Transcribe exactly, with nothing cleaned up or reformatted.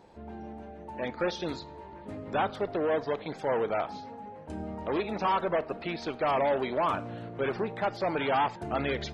And Christians, that's what the world's looking for with us. We can talk about the peace of God all we want, but if we cut somebody off on the express